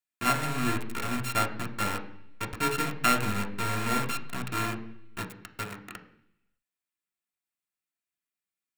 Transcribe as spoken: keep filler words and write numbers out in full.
having used any practical, the pushing argument to remove and use its